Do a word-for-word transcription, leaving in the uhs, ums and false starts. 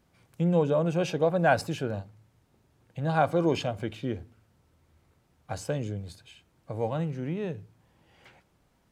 این نوجوان دچار شکاف نسلی شدن. اینا حرفای روشنفکریه. اصلا اینجوری نیستش. و واقعا اینجوریه.